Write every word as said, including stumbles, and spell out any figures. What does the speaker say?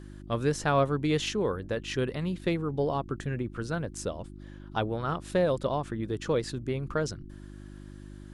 Of this, however, be assured that should any favorable opportunity present itself, I will not fail to offer you the choice of being present.